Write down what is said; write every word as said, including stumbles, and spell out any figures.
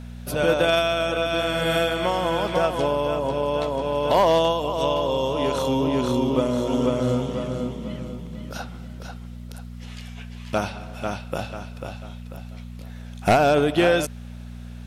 به درد ما دوا آقای خوی خوبم به به به هرگز